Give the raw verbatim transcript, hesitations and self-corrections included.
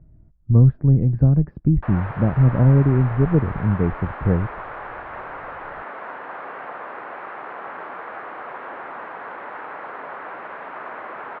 mostly exotic species that have already exhibited invasive traits.